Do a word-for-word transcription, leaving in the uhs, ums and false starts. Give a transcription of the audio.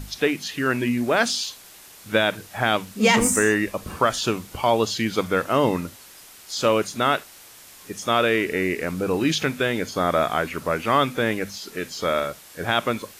states here in the U S that have yes. some very oppressive policies of their own. So it's not it's not a, a, a Middle Eastern thing. It's not a Azerbaijan thing. It's it's uh, it happens